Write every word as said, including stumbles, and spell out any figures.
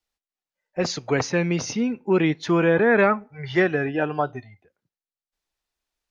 Aseggas-a Messi ur yetturar ara mgal Real Madrid.